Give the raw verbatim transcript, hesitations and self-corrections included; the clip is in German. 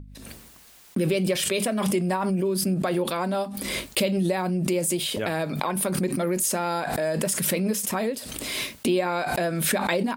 Wir werden ja später noch den namenlosen Bajoraner kennenlernen, der sich ja. ähm, anfangs mit Maritza äh, das Gefängnis teilt, der ähm, für eine